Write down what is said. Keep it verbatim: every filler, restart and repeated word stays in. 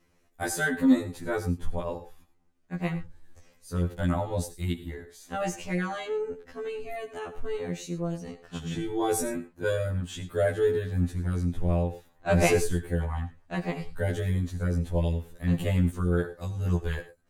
I started coming in two thousand twelve. Okay. So it's been almost eight years. Now, was Caroline coming here at that point, or she wasn't coming? She wasn't. Um, she graduated in two thousand twelve. Okay. My sister, Caroline. Okay. Graduated in two thousand twelve and okay. came for a little bit